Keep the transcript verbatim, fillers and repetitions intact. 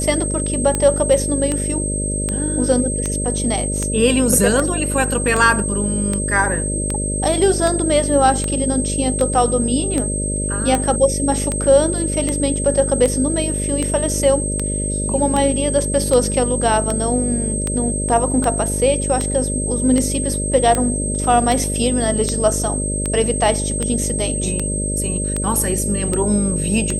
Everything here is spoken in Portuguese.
sendo porque bateu a cabeça no meio-fio, usando desses patinetes. Ele usando porque... ou ele foi atropelado por um cara? Ele usando mesmo, eu acho que ele não tinha total domínio ah. e acabou se machucando, infelizmente bateu a cabeça no meio-fio e faleceu. Como a maioria das pessoas que alugava não não estava com capacete, eu acho que as, os municípios pegaram de forma mais firme na legislação para evitar esse tipo de incidente. Sim, sim. Nossa, isso me lembrou um vídeo